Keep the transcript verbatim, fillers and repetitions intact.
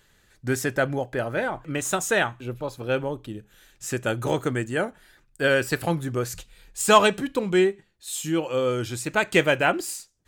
de cet amour pervers, mais sincère. Je pense vraiment qu'il c'est un grand comédien. Euh, c'est Franck Dubosc. Ça aurait pu tomber sur, euh, je sais pas, Kev Adams,